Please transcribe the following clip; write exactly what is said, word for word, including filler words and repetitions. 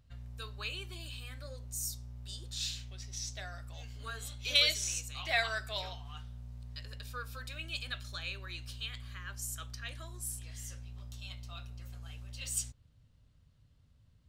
The way they handled speech was hysterical. Was it hysterical. was amazing. Oh for for doing it in a play where you can't have subtitles. Yes, so people can't talk in different languages.